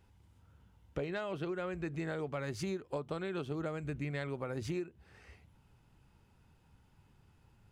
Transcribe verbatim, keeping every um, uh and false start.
Peinado seguramente tiene algo para decir, Otonero seguramente tiene algo para decir.